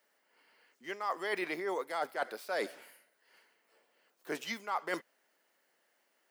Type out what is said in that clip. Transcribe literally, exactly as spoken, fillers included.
You're not ready to hear what God's got to say because you've not been